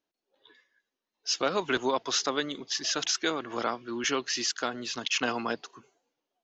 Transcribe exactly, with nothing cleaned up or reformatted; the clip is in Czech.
Svého vlivu a postavení u císařského dvora využil k získání značného majetku.